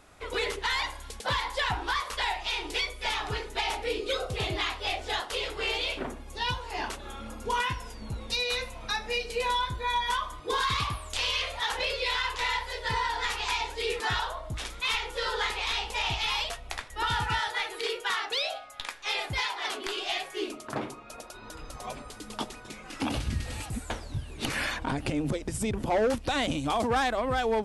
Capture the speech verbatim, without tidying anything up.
With us, but your mustard in this sandwich, baby, you cannot catch up. Get with it. Tell him, what is a P G R girl? What is a P G R girl? Just a hood like an S G roll, attitude like an A K A, ball roll like a Z five B, and a step like a D S C. I can't wait to see the whole thing. All right, all right, well.